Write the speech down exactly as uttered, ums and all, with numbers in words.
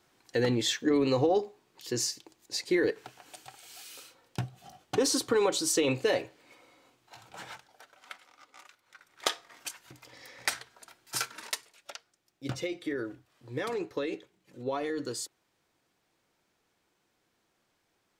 and then you screw in the hole to secure it. This is pretty much the same thing. You take your mounting plate, wire the